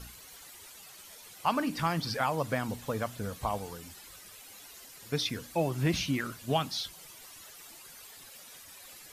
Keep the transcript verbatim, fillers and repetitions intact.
How many times has Alabama played up to their power rating this year? Oh, this year. Once.